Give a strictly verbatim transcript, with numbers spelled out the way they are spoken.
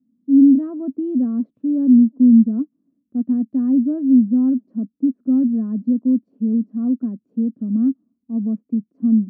इन्द्रावती राष्ट्रिय निकुञ्ज तथा टाइगर रिजर्भ छत्तीसगढ राज्यको छेउछाउका क्षेत्रमा अवस्थित छन्।